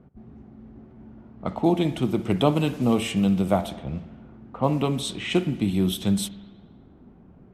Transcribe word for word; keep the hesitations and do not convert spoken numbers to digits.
According to the predominant notion in the Vatican, condoms shouldn't be used in